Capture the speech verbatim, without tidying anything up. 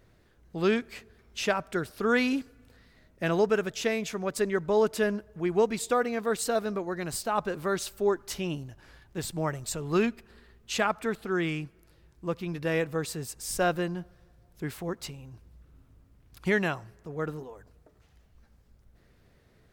Luke chapter three, and a little bit of a change from what's in your bulletin. We will be starting at verse seven, but we're going to stop at verse fourteen this morning. So Luke chapter three, looking today at verses seven through fourteen. Hear now the word of the Lord.